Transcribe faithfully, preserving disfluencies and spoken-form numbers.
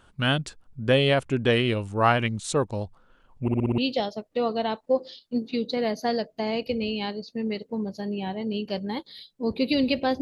meant day after day of riding circle. भी जा सकते हो अगर आपको इन फ्यूचर ऐसा लगता है कि नहीं यार इसमें मेरे को मजा नहीं आ रहा है, नहीं करना है वो, क्योंकि उनके पास